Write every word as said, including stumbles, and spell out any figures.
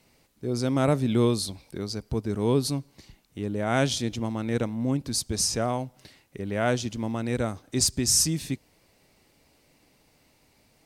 Deus é maravilhoso, Deus é poderoso, e Ele age de uma maneira muito especial, Ele age de uma maneira específica.